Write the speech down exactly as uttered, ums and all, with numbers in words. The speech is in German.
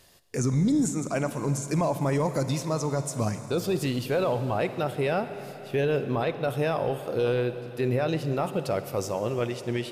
Also mindestens einer von uns ist immer auf Mallorca, diesmal sogar zwei. Das ist richtig. Ich werde auch Mike nachher, ich werde Mike nachher auch äh, den herrlichen Nachmittag versauen, weil ich nämlich